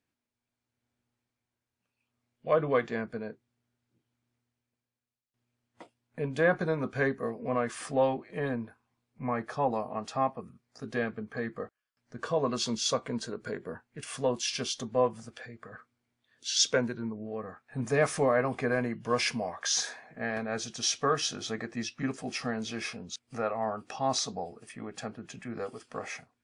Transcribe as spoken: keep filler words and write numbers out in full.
Why do I dampen it? In dampening the paper, when I flow in my color on top of the dampened paper, the color doesn't suck into the paper. It floats just above the paper, suspended in the water. And therefore, I don't get any brush marks. And as it disperses, I get these beautiful transitions that aren't possible if you attempted to do that with brushing.